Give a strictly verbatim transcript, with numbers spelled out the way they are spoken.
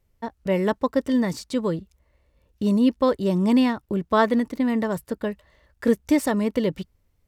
വെള്ളപ്പൊക്കത്തിൽ നശിച്ചുപോയി. ഇനിയിപ്പോ എങ്ങനെയാ ഉൽപ്പാദനത്തിന് വേണ്ട വസ്തുക്കൾ കൃത്യസമയത്ത് ലഭി